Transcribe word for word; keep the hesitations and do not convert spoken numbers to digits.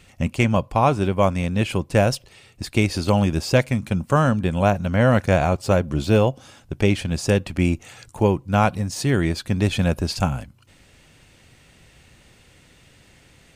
and came up positive on the initial test. His case is only the second confirmed in Latin America outside Brazil. The patient is said to be, quote, not in serious condition at this time.